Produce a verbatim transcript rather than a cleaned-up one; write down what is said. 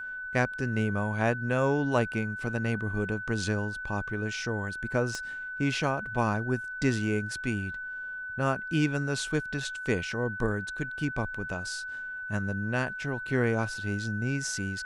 Captain Nemo had no liking for the neighborhood of Brazil's populous shores because he shot by with dizzying speed. Not even the swiftest fish or birds could keep up with us, and the natural curiosities in these seas